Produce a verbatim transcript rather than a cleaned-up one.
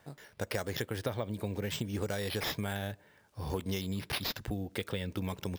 Tak já bych řekl, že ta hlavní konkurenční výhoda je, že jsme hodně jiný v přístupu ke klientům a k tomu,